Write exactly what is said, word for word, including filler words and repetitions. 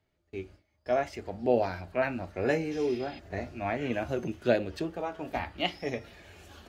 thì các bác chỉ có bò hoặc lăn hoặc lây thôi các bác. Đấy, nói thì nó hơi buồn cười một chút, các bác thông cảm nhé.